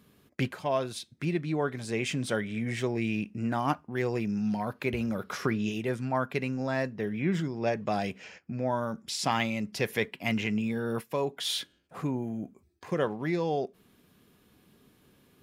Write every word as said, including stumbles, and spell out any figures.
because B two B organizations are usually not really marketing or creative marketing led. They're usually led by more scientific engineer folks who put a real